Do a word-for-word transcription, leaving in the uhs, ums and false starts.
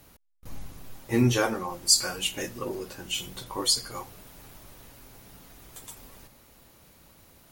In general, the Spanish paid little attention to Corsica.